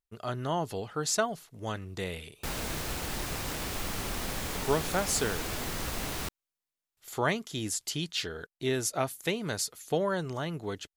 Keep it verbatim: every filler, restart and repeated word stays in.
a novel herself one day. Professor. Frankie's teacher is a famous foreign language